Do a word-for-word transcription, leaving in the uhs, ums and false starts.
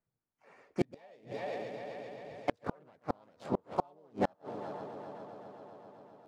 Today, as part of my promise, we're following up